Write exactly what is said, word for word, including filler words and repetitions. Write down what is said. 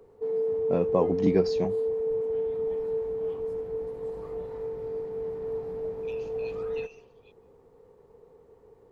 euh, par obligation.